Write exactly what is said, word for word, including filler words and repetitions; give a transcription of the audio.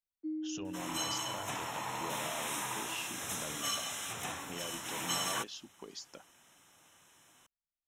Sono ammaestrati a catturare i pesci da una barca e a ritornare su questa.